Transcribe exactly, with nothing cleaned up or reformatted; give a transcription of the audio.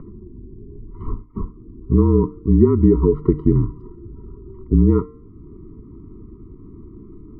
Но я бегал с таким. У меня